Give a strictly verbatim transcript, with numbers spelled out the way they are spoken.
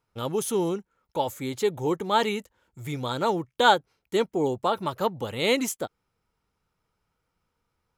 हांगां बसून कॉफयेचे घोंट मारीत विमानां उडटात तें पळोवपाक म्हाका बरें दिसता.